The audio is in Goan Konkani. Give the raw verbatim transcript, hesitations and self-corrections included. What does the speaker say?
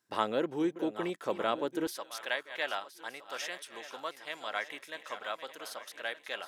भांगरभूंय कोंकणी खबरांपत्र सबस्क्रायब केलां आनी तशेंच लोकमत हें मराठींतलें खबरांपत्र सबस्क्रायब केलां.